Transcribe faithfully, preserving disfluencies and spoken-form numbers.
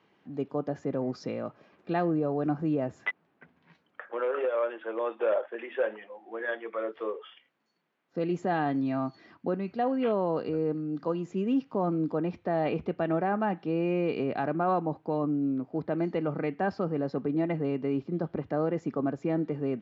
de Cota Cero Buceo. Claudio, buenos días. Buenos días, Vanessa, ¿cómo estás? Feliz año, buen año para todos. Feliz año. Bueno, y Claudio, eh, coincidís con, con esta, este panorama que eh, armábamos con justamente los retazos de las opiniones de, de distintos prestadores y comerciantes de